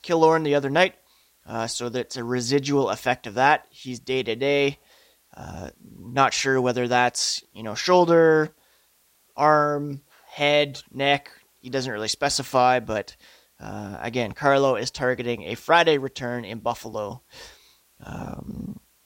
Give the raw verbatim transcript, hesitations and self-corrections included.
Killorn the other night, uh, so that's a residual effect of that. He's day to day. Uh, not sure whether that's, you know, shoulder, arm, head, neck. He doesn't really specify, but uh, again, Carlo is targeting a Friday return in Buffalo. Um,